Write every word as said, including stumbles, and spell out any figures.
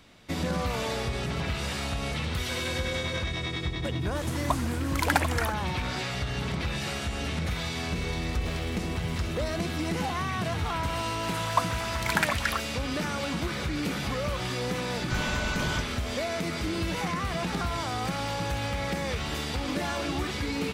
But nothing moves right. And if you had a heart, well now it would be broken. And if you had a heart, well now it would be